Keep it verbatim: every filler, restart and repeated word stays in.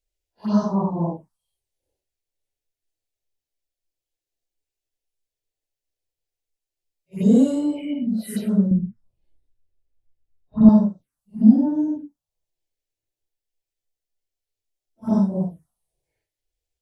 ああ。ええ、面白い。ああ、うーん。ああ。